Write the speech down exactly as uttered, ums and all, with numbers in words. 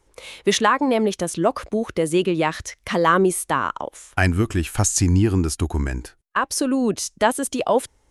Wir schlagen nämlich das Logbuch der Segelyacht Calami Star auf. Ein wirklich faszinierendes Dokument. Absolut. Das ist die Auf